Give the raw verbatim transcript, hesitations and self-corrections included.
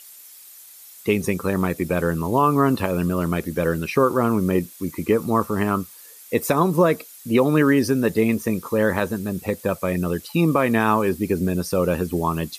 Dane Saint Clair might be better in the long run. Tyler Miller might be better in the short run. We made we could get more for him. It sounds like the only reason that Dane Saint Clair hasn't been picked up by another team by now is because Minnesota has wanted